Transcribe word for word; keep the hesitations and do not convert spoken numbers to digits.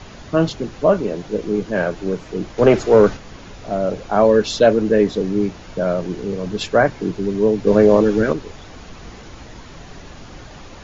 constant plug-ins that we have with the twenty-four uh, hours, seven days a week, um, you know, distractions in the world going on around us.